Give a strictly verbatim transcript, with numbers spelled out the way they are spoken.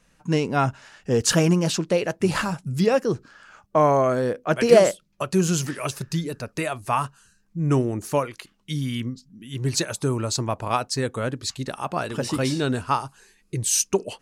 øh, træning af soldater, det har virket. Og, og, det, det er, er, og det er jo selvfølgelig også fordi, at der der var nogle folk i, i militærstøvler, som var parat til at gøre det beskidte arbejde. Præcis. Ukrainerne har en stor